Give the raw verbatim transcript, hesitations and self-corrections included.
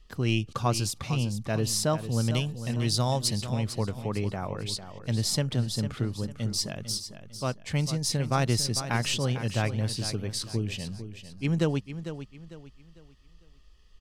causes pain that is self-limiting and resolves in twenty-four to forty-eight hours, and the symptoms improve with N SAIDs. But transient synovitis is actually a diagnosis of exclusion. Even though we